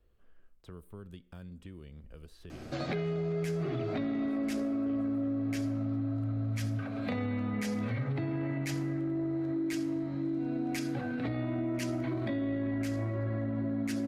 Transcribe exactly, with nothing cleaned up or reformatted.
to refer to the undoing of a city.